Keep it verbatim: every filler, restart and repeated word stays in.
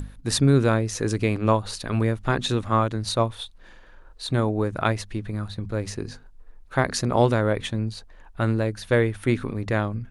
The smooth ice is again lost, and we have patches of hard and soft snow with ice peeping out in places, cracks in all directions, and legs very frequently down.